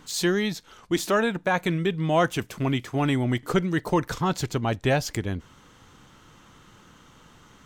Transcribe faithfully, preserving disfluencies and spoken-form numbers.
series. We started it back in mid-March of twenty twenty when we couldn't record concerts at my desk again.